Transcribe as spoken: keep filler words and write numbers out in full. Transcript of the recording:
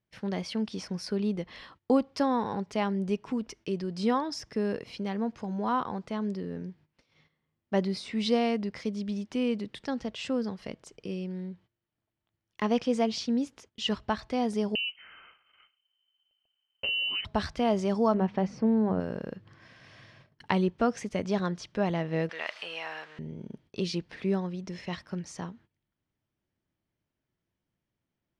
fondations qui sont solides, autant en termes d'écoute et d'audience que finalement pour moi en termes de, bah, de sujet, de crédibilité, de tout un tas de choses en fait. Et hum, avec les alchimistes, je repartais à zéro. Je repartais à zéro à ma façon euh, à l'époque, c'est-à-dire un petit peu à l'aveugle. Et, euh, et j'ai plus envie de faire comme ça.